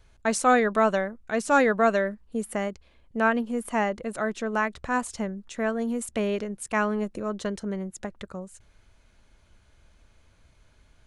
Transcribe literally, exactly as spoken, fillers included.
"I saw your brother, I saw your brother," he said, nodding his head as Archer lagged past him, trailing his spade and scowling at the old gentleman in spectacles.